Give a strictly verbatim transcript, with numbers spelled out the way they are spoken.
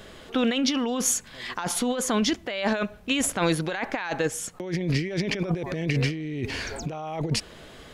nem de luz. As ruas são de terra e estão esburacadas. Hoje em dia a gente ainda depende de, da água de